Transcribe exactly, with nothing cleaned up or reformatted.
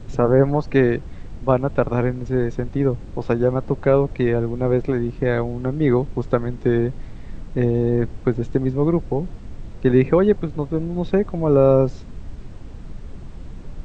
sabemos que van a tardar en ese sentido. O sea, ya me ha tocado que alguna vez le dije a un amigo, justamente eh, pues de este mismo grupo, que le dije, oye, pues nos vemos, no sé, como a las